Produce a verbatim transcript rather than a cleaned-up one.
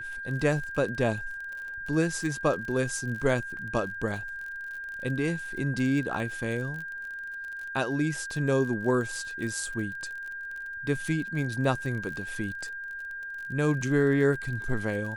and death but death, bliss is but bliss, and breath but breath. And if, indeed, I fail, at least to know the worst is sweet. Defeat means nothing but defeat. No drearier can prevail.